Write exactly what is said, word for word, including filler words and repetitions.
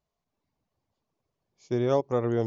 сериал прорвемся